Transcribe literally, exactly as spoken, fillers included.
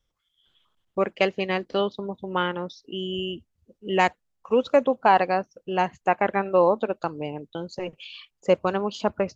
porque al final todos somos humanos y la cruz que tú cargas la está cargando otro también. Entonces se pone mucha presión